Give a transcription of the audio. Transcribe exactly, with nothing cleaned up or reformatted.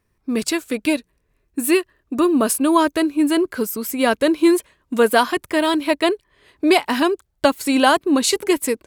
مےٚ چھےٚ فکر ز بہٕ مصنوعاتن ہنزن خصوصیاتن ہنز وضاحت کران ہیكن مےٚ اہم تفصیلات مشِتھ گٔژھتھ۔